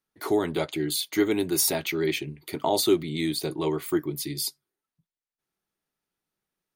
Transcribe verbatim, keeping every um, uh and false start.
Core inductors driven into saturation can also be used at lower frequencies.